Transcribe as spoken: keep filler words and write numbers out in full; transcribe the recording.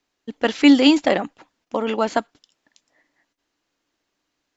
el perfil de Instagram por el WhatsApp.